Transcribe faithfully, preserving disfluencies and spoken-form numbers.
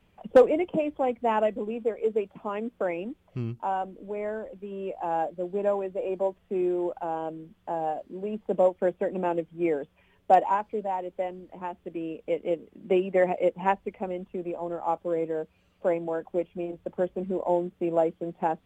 So in a case like that, I believe there is a time frame hmm. um, where the uh, the widow is able to um, uh, lease the boat for a certain amount of years. But after that, it then has to be it, it they either it has to come into the owner operator framework, which means the person who owns the license has